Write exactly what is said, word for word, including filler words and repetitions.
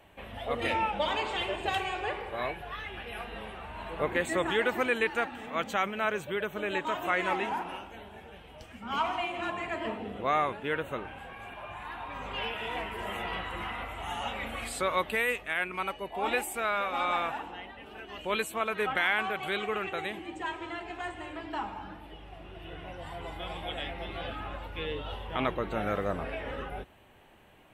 Okay. Wow. Okay, so beautifully lit up. Our Charminar is beautifully lit up finally. Wow, beautiful. So okay, and manako police uh, police waladi band drill kuda untadi. Anna koncham jaragana.